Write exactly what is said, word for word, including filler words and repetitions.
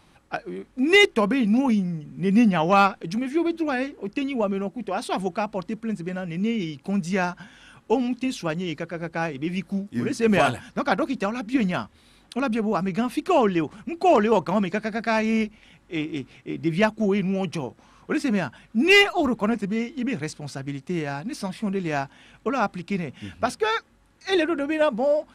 ni tobe nous nene nyawa je me vieux droit o teni wa meno kuto aso avocat porter plainte bena nene kondia o monter soigner kaka kaka e be viku o le semea donc a donc il on la bien nya on la bien bo a me gan fika o le o nko le o kan me kaka kaka e e e devia ko e nous onjo o le semea ni o reconnaître be e be responsabilité a ni sanction delia o la appliquer parce que et les deux de bon